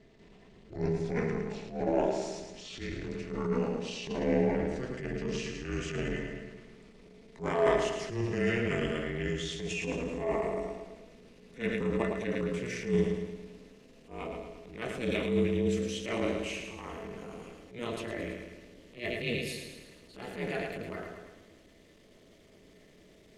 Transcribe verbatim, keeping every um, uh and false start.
With like a cloth seam material, so I'm thinking just using brass tubing and use some sort of uh, paper, white paper tissue uh, method that we would use for stowage on uh, military A F Es. So I think that could work.